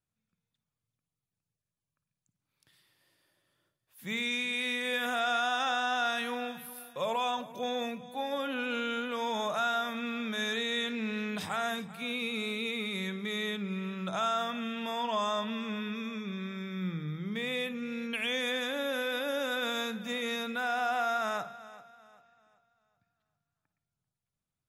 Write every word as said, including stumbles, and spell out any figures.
فيها يفرق كل أمر حكيم أمرا من عندنا